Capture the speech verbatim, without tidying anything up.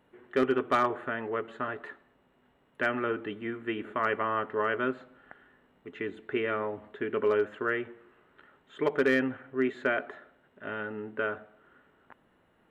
go to the Baofeng website, download the U V five R drivers, which is P L two thousand three, slop it in, reset, and uh,